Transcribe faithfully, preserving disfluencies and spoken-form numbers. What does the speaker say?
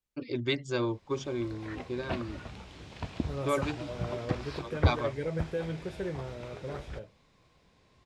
البيتزا والكشري وكده م- انا بتوع البيت الصراحه مش والدتي بتعمل جعفر. جربت تعمل كشري ما طلعش حلو.